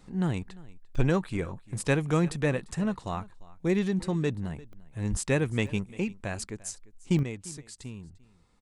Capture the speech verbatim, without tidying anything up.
night. Pinocchio, instead of going to bed at ten o'clock, waited until midnight, and instead of making eight baskets, he made sixteen.